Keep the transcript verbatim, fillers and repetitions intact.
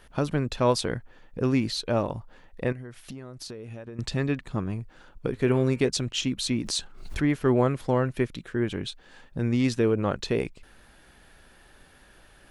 Husband tells her, Elise, Elle, and her fiancé had intended coming, but could only get some cheap seats, three for one floor and fifty cruisers, and these they would not take.